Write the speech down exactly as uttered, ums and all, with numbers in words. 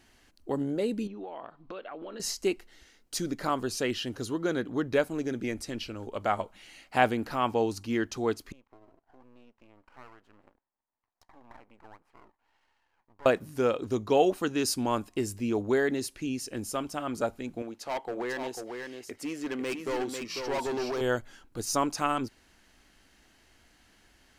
Or maybe you are, but I want to stick to the conversation because we're gonna we're definitely gonna be intentional about having convos geared towards people who need the encouragement, who might be going through. But the the goal for this month is the awareness piece. And sometimes I think when we talk awareness, talk awareness it's easy to make those who struggle aware. But sometimes